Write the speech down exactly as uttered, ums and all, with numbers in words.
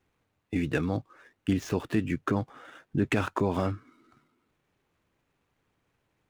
Évidemment, il sortait du camp de Karakorum.